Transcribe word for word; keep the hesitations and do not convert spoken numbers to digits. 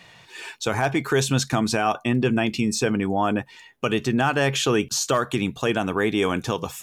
So Happy Christmas comes out end of nineteen seventy-one, but it did not actually start getting played on the radio until the